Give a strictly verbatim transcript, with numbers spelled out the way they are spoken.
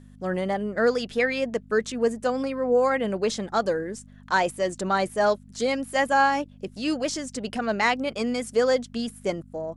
Learning at an early period that virtue was its only reward and a wish in others, I says to myself, Jim, says I, if you wishes to become a magnate in this village, be sinful.